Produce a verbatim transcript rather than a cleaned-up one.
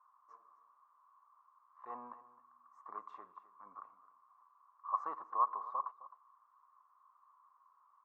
thin stretched membrane. خاصية التوتر السطحي